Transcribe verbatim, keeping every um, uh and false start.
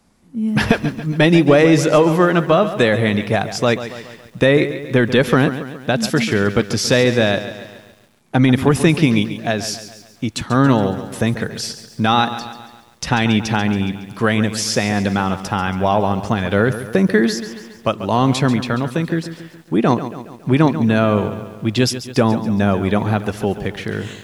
yeah. many ways over and above their handicaps. Like, they, they're different, that's for sure, but to say that, I mean, if we're thinking as eternal thinkers, not tiny, tiny grain of sand amount of time while on planet Earth thinkers, but long-term eternal thinkers, we don't, we don't know. We just don't know. We don't have the full picture.